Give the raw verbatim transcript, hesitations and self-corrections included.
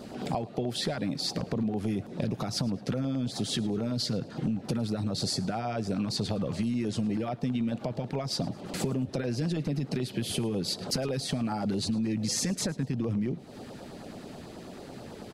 ao povo cearense, para promover educação no trânsito, segurança no trânsito das nossas cidades, das nossas rodovias, um melhor atendimento para a população. Foram trezentas e oitenta e três pessoas selecionadas no meio de cento e setenta e dois mil.